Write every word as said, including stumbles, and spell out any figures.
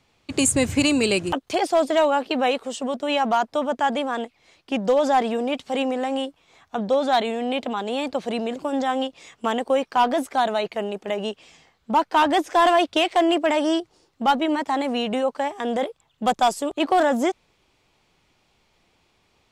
इसमें फ्री मिलेगी। थे सोच रहा होगा कि भाई खुशबू तो यह बात तो बता दी माने कि दो हजार यूनिट फ्री मिलेंगी। अब दो हजार यूनिट मानी है तो फ्री मिल कौन जाएंगी, माने कोई कागज कार्रवाई करनी पड़ेगी। बा कागज कार्रवाई क्या करनी पड़ेगी बाबी मैं थाने वीडियो के अंदर बतासू। Eco register